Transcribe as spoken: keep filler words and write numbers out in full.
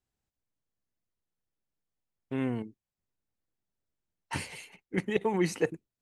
Hmm. Biliyor musun bu işleri?